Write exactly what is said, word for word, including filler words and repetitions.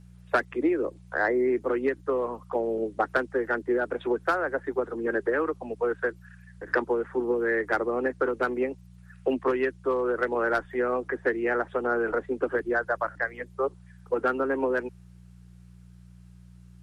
se ha adquirido. Hay proyectos con bastante cantidad presupuestada, casi cuatro millones de euros, como puede ser el campo de fútbol de Cardones, pero también un proyecto de remodelación que sería la zona del recinto ferial de aparcamiento, dándole modernización